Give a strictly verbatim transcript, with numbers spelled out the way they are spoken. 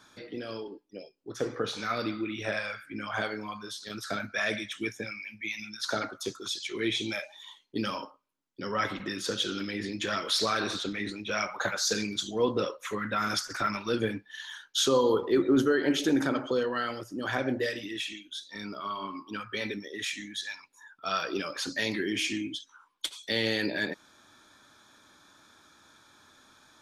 you know, you know, what type of personality would he have, you know, having all this, you know, this kind of baggage with him and being in this kind of particular situation that, you know, you know, Rocky did such an amazing job. Sly did such an amazing job of kind of setting this world up for Adonis to kind of live in. So it, it was very interesting to kind of play around with, you know, having daddy issues and, um, you know, abandonment issues and, uh, you know, some anger issues. And, and